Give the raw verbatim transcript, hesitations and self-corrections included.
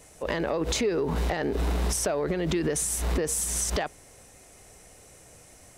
and O two, and so we're going to do this this step